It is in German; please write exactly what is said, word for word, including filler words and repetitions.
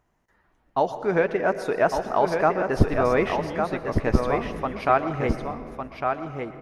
Auch gehörte er zur ersten Ausgabe des Liberation Music Orchestra von Charlie Haden.